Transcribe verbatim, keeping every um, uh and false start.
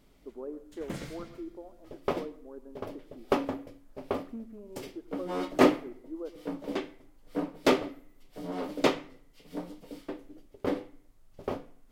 The blaze killed four people and destroyed more than sixty homes. P G and E disclosed to U S